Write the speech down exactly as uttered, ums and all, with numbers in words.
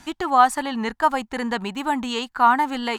வீட்டு வாசலில் நிற்க வைத்திருந்த மிதிவண்டியை காணவில்லை.